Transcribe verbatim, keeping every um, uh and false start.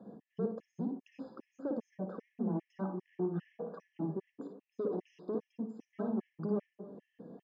Tonleiter und einen Halbton erhöht, so entsteht die Zäumung direkt.